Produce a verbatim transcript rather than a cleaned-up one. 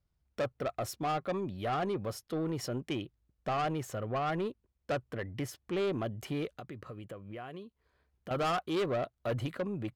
तत्र अस्माकं यानि वस्तूनि सन्ति तानि सर्वाणि तत्र डिस्प्ले मध्ये अपि भवितव्यानि तदा एव अधिकं विक्